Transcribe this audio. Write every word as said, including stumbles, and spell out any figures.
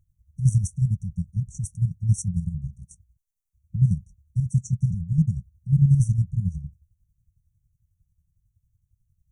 и заставит это общество на себя работать. Нет, эти четыре года он не зря прожил.